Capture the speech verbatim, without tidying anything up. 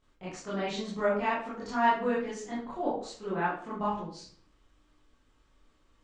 Exclamations broke out from the tired workers, and corks flew out from bottles.